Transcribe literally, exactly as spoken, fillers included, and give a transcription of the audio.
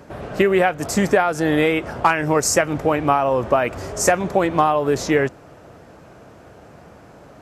Here we have the two thousand eight Iron Horse seven point model of bike. seven point model this year.